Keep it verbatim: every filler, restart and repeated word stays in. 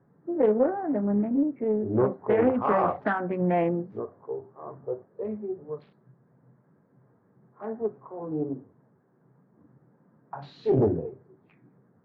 There were. There were many Jews with very Jewish sounding names. Not called Hab, but David was, I would call him assimilated.